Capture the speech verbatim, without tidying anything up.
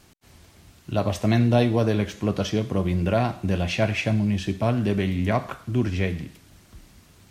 L'abastament d'aigua de l'explotació provindrà de la xarxa municipal de Bell-lloc d'Urgell.